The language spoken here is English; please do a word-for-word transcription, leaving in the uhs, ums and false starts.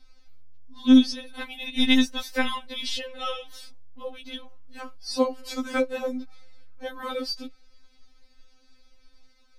lose it. I mean, it, it is the foundation of what we do. Yeah, so to that end, I brought us to